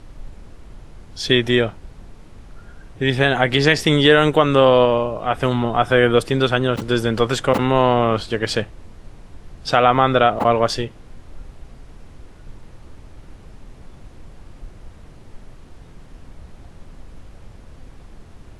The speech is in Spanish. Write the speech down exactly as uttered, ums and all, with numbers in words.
Sí, tío. Y dicen, aquí se extinguieron cuando hace un, hace doscientos años. Desde entonces comemos, yo qué sé, salamandra o algo así.